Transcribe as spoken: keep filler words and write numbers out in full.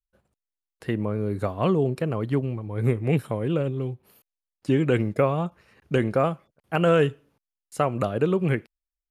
Thì mọi người gõ luôn cái nội dung mà mọi người muốn hỏi lên luôn, chứ đừng có đừng có "Anh ơi!" xong đợi đến lúc người